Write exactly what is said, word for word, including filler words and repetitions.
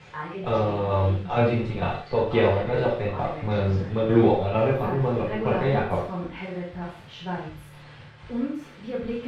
เอ่อเอาจริงๆอ่ะโตเกียวมันก็จะเป็นแบบเมืองเมืองหลวงอะแล้วด้วยความที่เมืองหลวงทุกคนก็อยากแบบ